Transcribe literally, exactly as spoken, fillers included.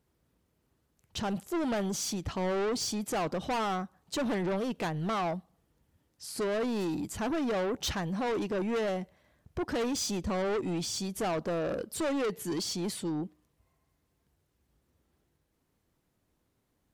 产妇们洗头洗澡的话，就很容易感冒，所以才会有产后一个月不可以洗头与洗澡的坐月子习俗。